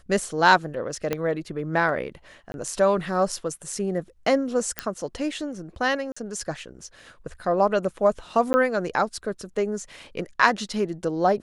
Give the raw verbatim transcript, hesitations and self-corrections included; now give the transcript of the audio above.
Miss Lavender was getting ready to be married, and the stone house was the scene of endless consultations and plannings and discussions, with Carlotta the Fourth hovering on the outskirts of things in agitated delight